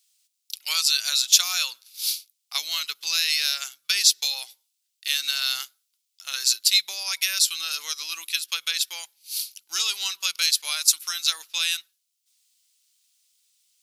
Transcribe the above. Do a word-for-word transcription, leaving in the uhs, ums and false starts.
well, as a, as a child, I wanted to play uh, baseball in, uh, uh, is it T-ball, I guess, when the, where the little kids play baseball. Really wanted to play baseball. I had some friends that were playing.